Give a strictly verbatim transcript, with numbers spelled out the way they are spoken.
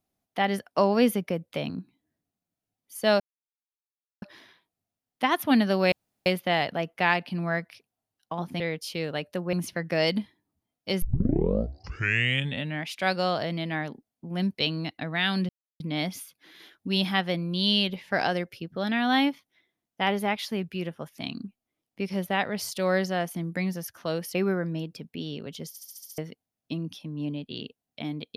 That is always a good thing. So that's one of the ways that, like, God can work all things too, like, the wings for good is pain in our struggle and in our limping aroundness, we have a need for other people in our life. That is actually a beautiful thing because that restores us and brings us close to where we were made to be, which is in community and